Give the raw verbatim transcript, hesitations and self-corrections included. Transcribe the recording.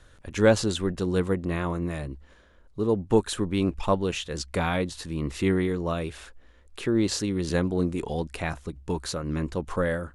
Addresses were delivered now and then. Little books were being published as guides to the inferior life, curiously resembling the old Catholic books on mental prayer.